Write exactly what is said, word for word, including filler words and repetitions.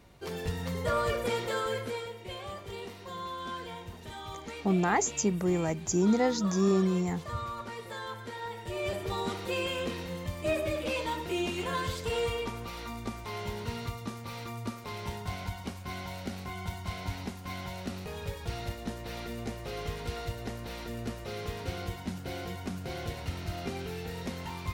У Насти было день рождения.